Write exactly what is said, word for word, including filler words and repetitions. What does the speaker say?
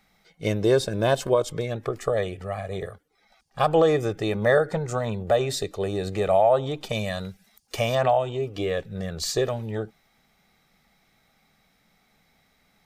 in this, and that's what's being portrayed right here. I believe that the American dream basically is get all you can, can all you get, and then sit on your